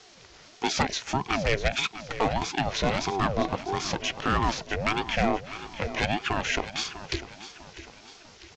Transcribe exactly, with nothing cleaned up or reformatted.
Besides food and beverage, Bowers also has a number of massage parlors and manicure and pedicure shops.